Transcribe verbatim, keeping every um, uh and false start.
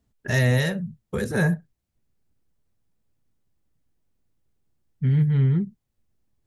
É, pois é. Uhum.